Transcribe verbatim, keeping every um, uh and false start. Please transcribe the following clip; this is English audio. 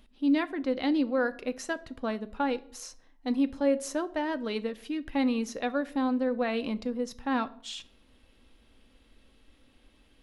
He never did any work except to play the pipes, and he played so badly that few pennies ever found their way into his pouch.